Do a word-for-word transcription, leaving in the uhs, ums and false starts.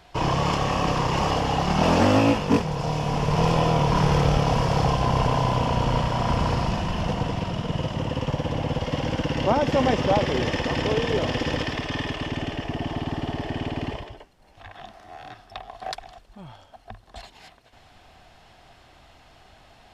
Quase só mais tarde aí. Passou aí, ó.